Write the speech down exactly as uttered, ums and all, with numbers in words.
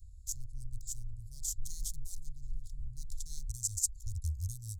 Trzeba tym obiekcie odbywać. Dzieje się bardzo dużo w naszym obiekcie. Prezes Horten Areny